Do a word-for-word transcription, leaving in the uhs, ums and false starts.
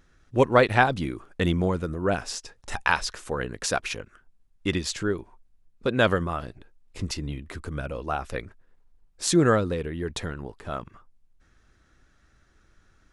What right have you, any more than the rest, to ask for an exception? It is true. But never mind, continued Cucumetto, laughing. Sooner or later your turn will come.